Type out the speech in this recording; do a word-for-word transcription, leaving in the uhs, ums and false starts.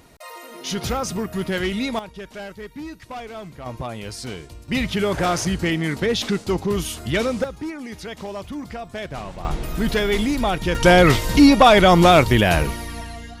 Strasbourg mütevelli marketlerde büyük bayram kampanyası. bir kilo gazi peynir beş kırk dokuz, yanında bir litre kola turka bedava. Mütevelli marketler iyi bayramlar diler.